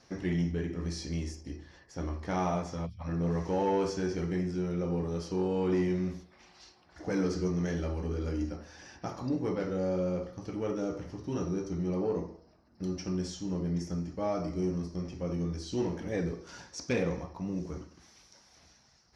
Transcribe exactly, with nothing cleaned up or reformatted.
sempre i liberi professionisti, stanno a casa, fanno le loro cose, si organizzano il lavoro da soli. Quello secondo me è il lavoro della vita. Ma comunque per, eh, per quanto riguarda, per fortuna, ti ho detto il mio lavoro, non c'ho nessuno che mi sta antipatico, io non sto antipatico a nessuno, credo, spero, ma comunque